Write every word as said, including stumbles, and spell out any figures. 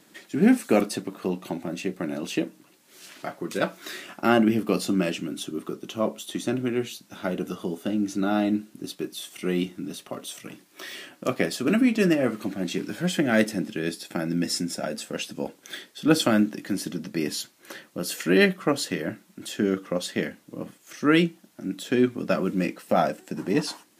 So here we've got a typical compound shape or an L shape, backwards there, and we have got some measurements. So we've got the top's two centimeters, the height of the whole thing's nine, this bit's three, and this part's three. Okay, so whenever you're doing the area of a compound shape, the first thing I tend to do is to find the missing sides first of all. So let's find, consider the base. Well, it's three across here and two across here. Well, three and two, well, that would make five for the base.